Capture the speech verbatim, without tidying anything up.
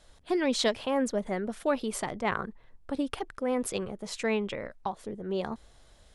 Henry shook hands with him before he sat down, but he kept glancing at the stranger all through the meal.